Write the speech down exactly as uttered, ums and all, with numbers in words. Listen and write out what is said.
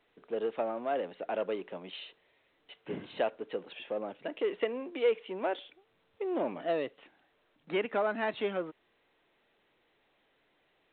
falan var ya, mesela araba yıkamış, işte inşaatta çalışmış falan filan. Ki senin bir eksiğin var, ünlü olmak. Evet. Geri kalan her şey hazır.